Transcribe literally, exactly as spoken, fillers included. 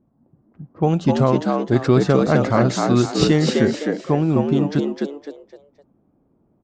庄继昌为浙江按察司佥事，庄用宾之子。